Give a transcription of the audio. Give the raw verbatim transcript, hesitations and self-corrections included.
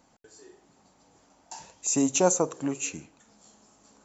сейчас отключи